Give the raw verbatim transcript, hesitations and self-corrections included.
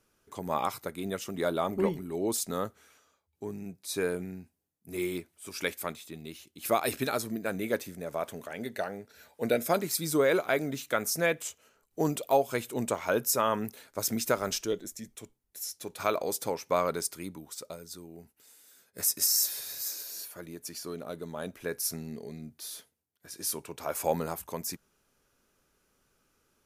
Komma acht, da gehen ja schon die Alarmglocken Ui. los, ne? Und ähm, nee, so schlecht fand ich den nicht. Ich war, ich bin also mit einer negativen Erwartung reingegangen und dann fand ich es visuell eigentlich ganz nett und auch recht unterhaltsam. Was mich daran stört, ist die to- das total austauschbare des Drehbuchs. Also es ist, es verliert sich so in Allgemeinplätzen und es ist so total formelhaft konzipiert.